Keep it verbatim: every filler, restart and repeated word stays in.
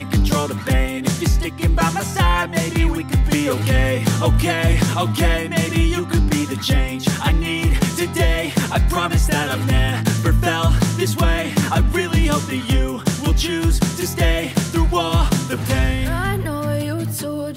control the pain. If you're sticking by my side, maybe we could be okay. Okay, okay, maybe you could be the change I need today. I promise that I've never felt this way. I really hope that you will choose to stay through all the pain. I know you told